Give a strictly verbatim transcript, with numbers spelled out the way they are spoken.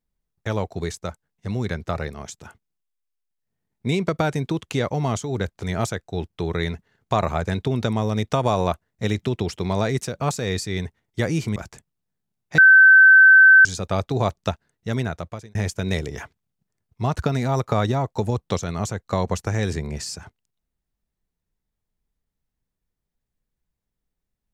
elokuvista ja muiden tarinoista. Niinpä päätin tutkia omaa suhdettani asekulttuuriin parhaiten tuntemallani tavalla, eli tutustumalla itse aseisiin ja ihmiset. He kuusisataatuhatta ja minä tapasin heistä neljä. Matkani alkaa Jaakko Vottosen asekaupasta Helsingissä.